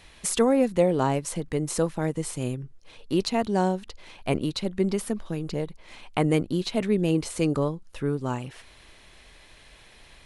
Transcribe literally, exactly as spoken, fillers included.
The story of their lives had been so far the same. Each had loved, and each had been disappointed, and then each had remained single through life.